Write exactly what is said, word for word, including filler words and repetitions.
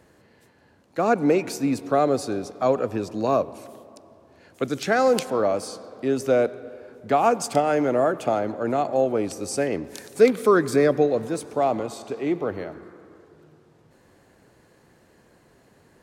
God makes these promises out of his love. But the challenge for us is that God's time and our time are not always the same. Think, for example, of this promise to Abraham.